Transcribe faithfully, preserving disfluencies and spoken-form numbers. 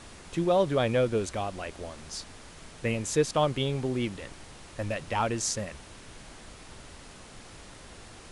Too well do I know those godlike ones. They insist on being believed in, and that doubt is sin.